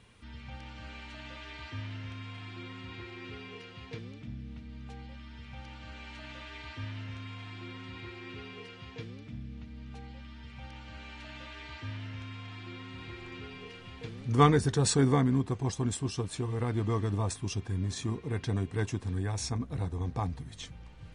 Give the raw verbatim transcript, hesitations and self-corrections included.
dvanaest časova i dva minuta, poštovani slušalci, ovo je Radio Beograd dva, slušate emisiju Rečeno i prećutano. Ja sam Radovan Pantović.